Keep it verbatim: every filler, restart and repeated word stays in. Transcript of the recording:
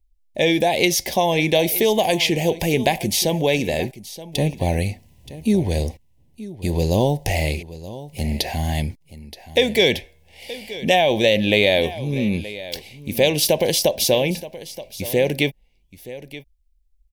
Oh, that is kind. I feel that I should help pay him back in some way, though. Don't worry. You will. You will all pay in time. Oh, good. Now then, Leo. Hmm. You failed to stop at a stop sign. You failed to give...